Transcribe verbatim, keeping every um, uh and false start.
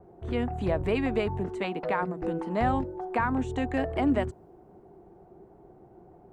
via w w w punt tweede kamer punt n l, kamerstukken en wet.